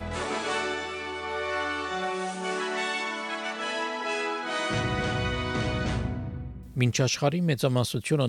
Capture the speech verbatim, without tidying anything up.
Մինչ աշխարհի մեծամասնությունը